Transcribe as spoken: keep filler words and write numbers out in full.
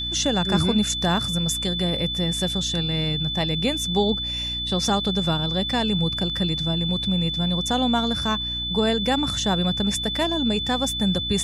שלה, כך הוא נפתח, זה מזכיר את ספר של נטליה גינסבורג, שעושה אותו דבר על רקע אלימות כלכלית ואלימות מינית, ואני רוצה לומר לך, גואל, גם עכשיו, אם אתה מסתכל על מיטב הסטנדאפיסט,